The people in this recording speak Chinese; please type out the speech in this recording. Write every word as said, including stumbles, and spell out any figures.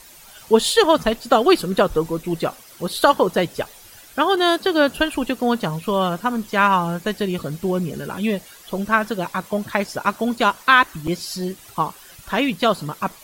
我事后才知道为什么叫德国猪脚，我稍后再讲。然后呢，这个村树就跟我讲说，他们家啊在这里很多年了啦，因为从他这个阿公开始，阿公叫阿别斯啊，台语叫什么阿